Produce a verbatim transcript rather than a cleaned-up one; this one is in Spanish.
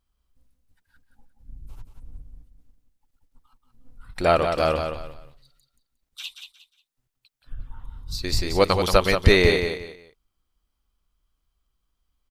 Claro, claro. Sí, sí. Bueno, justamente